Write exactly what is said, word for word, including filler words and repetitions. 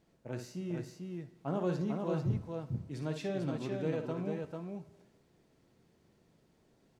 России, России она возникла, она возникла изначально, изначально благодаря, благодаря тому,